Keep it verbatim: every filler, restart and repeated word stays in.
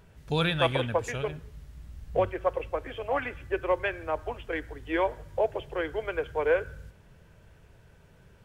Μπορεί να γίνουν επεισόδια. Ότι θα προσπαθήσουν όλοι οι συγκεντρωμένοι να μπουν στο Υπουργείο, όπως προηγούμενες φορές,